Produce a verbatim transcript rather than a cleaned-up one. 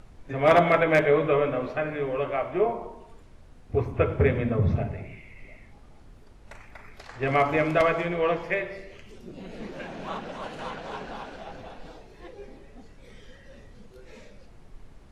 તમારા માટે મેં કહ્યું તમે નવસારીની ઓળખ આપજો, પુસ્તક પ્રેમી નવસારી. જેમ આપણી અમદાવાદીઓની ઓળખ છે જ.